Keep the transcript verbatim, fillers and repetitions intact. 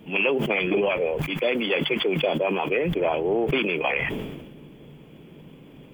မလုံနိုင်လို့ကတော့ဒီတိုင်းပြည်ချွတ်ချုံချသွားမှာပဲဆိုတာကိုသိနေပါတယ်